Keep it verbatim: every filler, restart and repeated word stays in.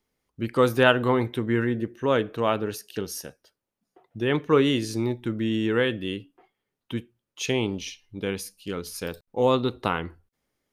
because they are going to be redeployed to other skill set. The employees need to be ready to change their skill set all the time.